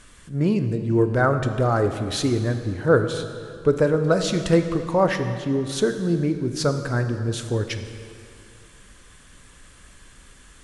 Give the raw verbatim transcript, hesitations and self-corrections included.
mean that you are bound to die if you see an empty hearse, but that unless you take precautions, you will certainly meet with some kind of misfortune.